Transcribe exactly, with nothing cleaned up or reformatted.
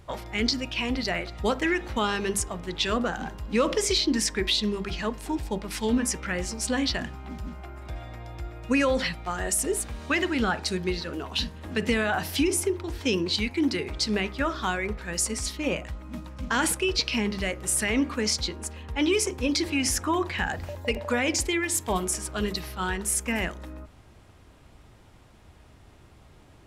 and to the candidate what the requirements of the job are. Your position description will be helpful for performance appraisals later. We all have biases, whether we like to admit it or not, but there are a few simple things you can do to make your hiring process fair. Ask each candidate the same questions and use an interview scorecard that grades their responses on a defined scale.